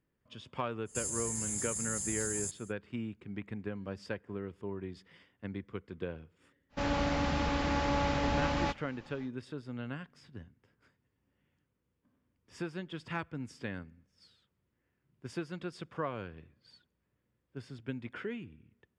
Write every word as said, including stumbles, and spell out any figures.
Just Pilate, that Roman governor of the area, so that he can be condemned by secular authorities and be put to death. Matthew's trying to tell you this isn't an accident. This isn't just happenstance. This isn't a surprise. This has been decreed.